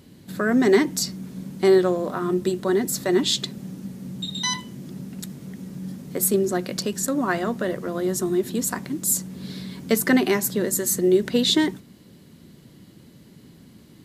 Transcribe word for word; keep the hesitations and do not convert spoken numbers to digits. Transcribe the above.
for a minute, and it'll um, beep when it's finished. It seems like it takes a while, but it really is only a few seconds. It's going to ask you, is this a new patient